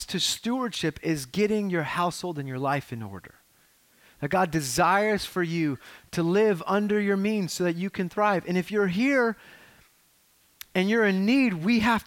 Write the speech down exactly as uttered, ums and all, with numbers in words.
to stewardship is getting your household and your life in order. That God desires for you to live under your means so that you can thrive. And if you're here and you're in need, we have